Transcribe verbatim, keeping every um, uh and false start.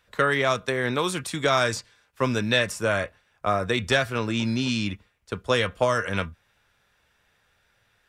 Curry out there, and those are two guys from the Nets that uh, they definitely need to play a part in a